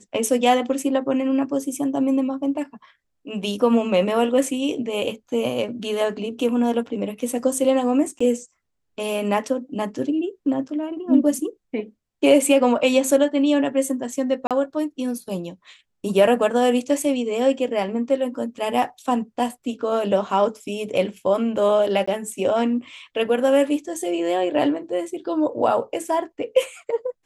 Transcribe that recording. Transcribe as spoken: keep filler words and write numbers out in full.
eso ya de por sí la pone en una posición también de más ventaja. Vi como un meme o algo así de este videoclip que es uno de los primeros que sacó Selena Gómez, que es eh, Natu- Naturally, Naturally, o algo así, Sí. que decía como ella solo tenía una presentación de PowerPoint y un sueño. Y yo recuerdo haber visto ese video y que realmente lo encontrara fantástico, los outfits, el fondo, la canción. Recuerdo haber visto ese video y realmente decir como, wow, es arte.